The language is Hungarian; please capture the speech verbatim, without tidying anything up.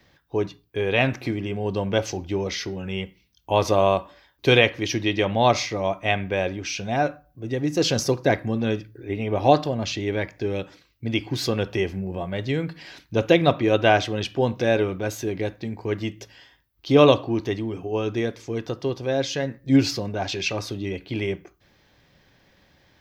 hogy rendkívüli módon be fog gyorsulni az a törekvés, ugye, hogy a Marsra ember jusson el. Ugye viccesen szokták mondani, hogy lényegében hatvanas évektől mindig huszonöt év múlva megyünk, de a tegnapi adásban is pont erről beszélgettünk, hogy itt kialakult egy új holdért folytatott verseny, űrszondás, és az, hogy kilép